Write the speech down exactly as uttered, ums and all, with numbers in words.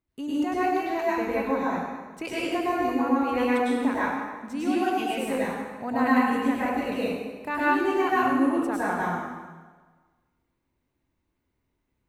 Internet ব্যবহার ᱪᱮᱫ ᱞᱮᱠᱟᱛᱮ ᱱᱚᱣᱟ ᱯᱮᱭᱟ ᱪᱩᱨᱤᱛᱟᱜ ᱡᱤᱭᱚᱱ ᱮᱥᱮᱨᱟ ᱚᱱᱟ ᱤᱫᱤ ᱠᱟᱛᱮ ᱜᱮ ᱠᱟᱹᱦᱱᱤ ᱨᱮᱱᱟᱜ ᱢᱩᱲᱩᱫ ᱥᱟᱛᱟᱢ।